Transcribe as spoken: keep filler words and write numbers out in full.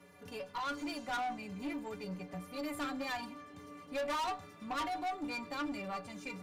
के आखिरी गांव में भी वोटिंग की तस्वीरें सामने आई हैं। यह गांव मानेबुंग गेंगटोक निर्वाचन क्षेत्र